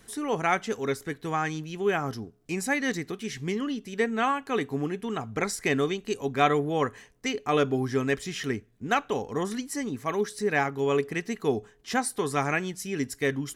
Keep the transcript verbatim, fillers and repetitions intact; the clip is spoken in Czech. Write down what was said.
Silo hráče o respektování vývojářů. Insideři totiž minulý týden nalákali komunitu na brzké novinky o God of War, ty ale bohužel nepřišly. Na to rozlícení fanoušci reagovali kritikou, často za hranicí lidské důstojnosti.